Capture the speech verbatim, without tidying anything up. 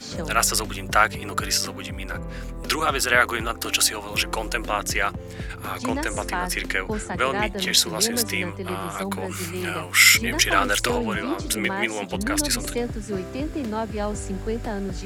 Raz sa zobudím tak, inokedy sa zobudím inak. Druhá vec, reagujem na to, čo si hovoril, že kontemplácia a kontemplatívna cirkev. Veľmi tiež súhlasím s tým, a ako ja už neviem, či Ráner to hovoril, a v minulom podcaste som to...